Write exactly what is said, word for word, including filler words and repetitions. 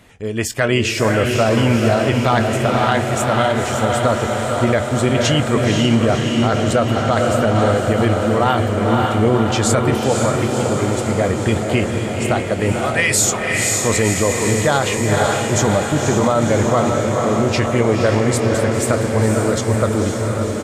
L'escalation fra India e Pakistan, anche stamane ci sono state delle accuse reciproche. L'India ha accusato il Pakistan di aver violato nelle ultime ore il cessate il fuoco, ma qui dobbiamo spiegare perché sta accadendo adesso, cosa è in gioco in Kashmir, insomma tutte domande alle quali noi cercheremo di dare una risposta che state ponendo voi ascoltatori.